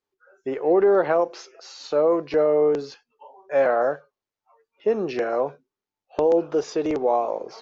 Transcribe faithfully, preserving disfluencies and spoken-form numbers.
The Order helps Sojou's heir, Hinjo, hold the city walls.